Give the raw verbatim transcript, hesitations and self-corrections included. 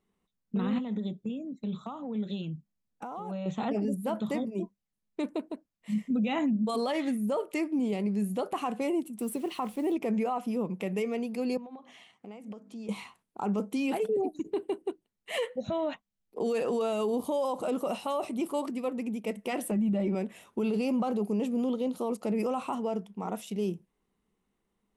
معاها مم. لدغتين في الخاء والغين. اه ده وسألت بالظبط كنت ابني. خاطب. بجد. والله بالظبط ابني، يعني بالظبط حرفيا انت بتوصفي الحرفين اللي كان بيقع فيهم. كان دايما يجي يقول لي يا ماما انا عايز بطيح على البطيخ. ايوه. وحوح. و- و- وخوخ الحوح دي، خوخ دي برضه، دي كانت كارثه دي دايما. والغين برضه ما كناش بنقول غين خالص، كانوا بيقولوا حاه برضه، ما اعرفش ليه.